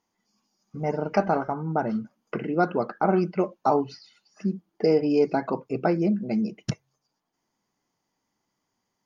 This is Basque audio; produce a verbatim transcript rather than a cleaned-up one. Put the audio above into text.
Merkatal-ganbaren pribatuak arbitro auzitegietako epaileen gainetik.